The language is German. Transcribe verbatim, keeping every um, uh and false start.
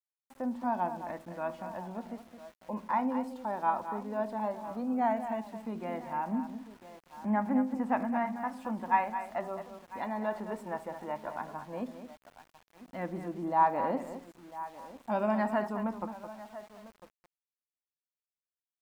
denn teurer sind als in Deutschland. Also wirklich um einiges teurer, obwohl die Leute halt weniger als halt zu viel Geld haben. Und dann finde ich das halt manchmal fast schon dreist. Also die anderen Leute wissen das ja vielleicht auch einfach nicht, äh, wieso die Lage ist. Aber wenn man das halt so mitbekommt,